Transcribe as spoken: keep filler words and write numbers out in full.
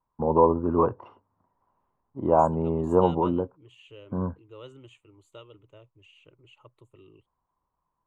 الموضوع ده دلوقتي، بس انت يعني زي ما بقول لك. كمستقبل مش مم. الجواز مش في المستقبل بتاعك، مش مش حاطه في